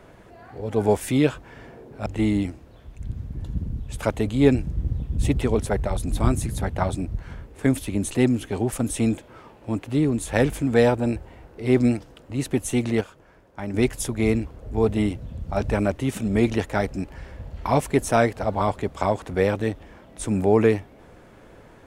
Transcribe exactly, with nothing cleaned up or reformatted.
oder wo wir die Strategien Südtirol zwanzig zwanzig, zwanzig fünfzig ins Leben gerufen sind und die uns helfen werden, eben diesbezüglich einen Weg zu gehen, wo die alternativen Möglichkeiten aufgezeigt, aber auch gebraucht werden zum Wohle